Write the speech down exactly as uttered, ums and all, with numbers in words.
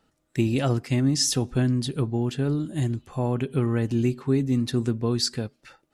The alchemist opened a bottle and poured a red liquid into the boy's cup.